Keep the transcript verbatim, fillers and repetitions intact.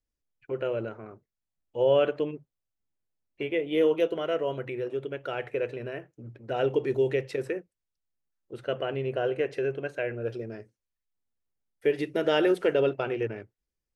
छोटा वाला, हाँ। और तुम, ठीक है, ये हो गया तुम्हारा रॉ मटेरियल जो तुम्हें काट के रख लेना है। दाल को भिगो के अच्छे से, उसका पानी निकाल के अच्छे से तुम्हें साइड में रख लेना है। फिर जितना दाल है उसका डबल पानी लेना है।